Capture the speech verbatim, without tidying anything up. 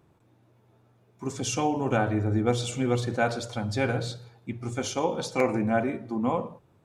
Professor honorari de diverses universitats estrangeres i professor extraordinari d'honor